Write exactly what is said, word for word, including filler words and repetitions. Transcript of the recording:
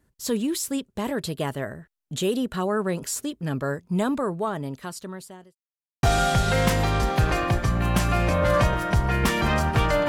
so you sleep better together. J D Power ranks Sleep Number number one in customer satisfaction.